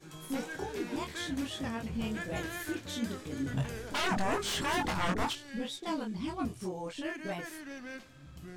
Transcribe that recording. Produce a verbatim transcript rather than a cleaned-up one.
Voorkom hersenbeschadiging bij fietsende kinderen. Ouders, schoonouders, bestel een helm voor ze bij